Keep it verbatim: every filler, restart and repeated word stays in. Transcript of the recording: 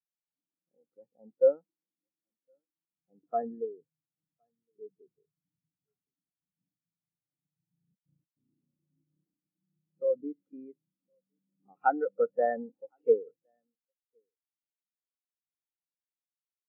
I press enter and finally it did it. So this is one hundred percent okay.